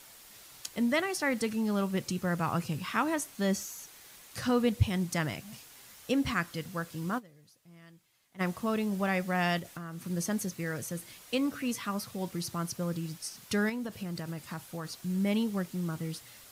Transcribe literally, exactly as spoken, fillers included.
And then I started digging a little bit deeper about, okay, how has this COVID pandemic impacted working mothers? And and I'm quoting what I read um, from the Census Bureau. It says, increased household responsibilities during the pandemic have forced many working mothers